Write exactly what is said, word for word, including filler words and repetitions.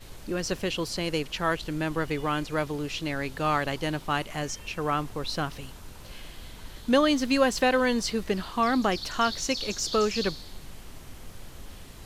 U S officials say they've charged a member of Iran's Revolutionary Guard, identified as Shahram Safi. Millions of U S veterans who've been harmed by toxic exposure to